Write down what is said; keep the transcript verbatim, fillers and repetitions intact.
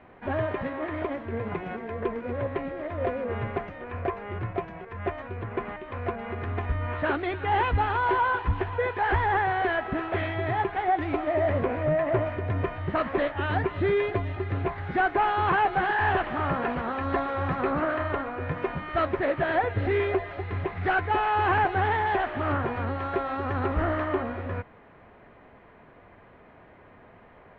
स्वामी के पास बैठने के लिए सबसे अच्छी जगह है मैखाना, सबसे अच्छी जगह है मैखाना।